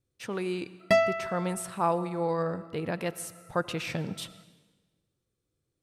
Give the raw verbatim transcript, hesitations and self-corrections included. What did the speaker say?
actually determines how your data gets partitioned.